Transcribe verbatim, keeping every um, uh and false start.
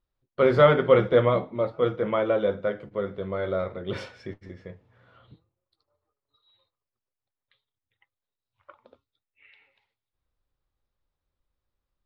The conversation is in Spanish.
Precisamente por el tema, más por el tema de la lealtad que por el tema de las reglas. Sí, sí, sí.